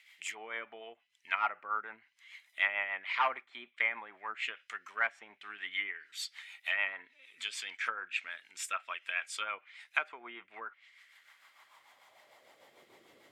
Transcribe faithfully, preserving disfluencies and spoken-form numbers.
enjoyable, not a burden, and how to keep family worship progressing through the years, and just encouragement and stuff like that. So that's what we've worked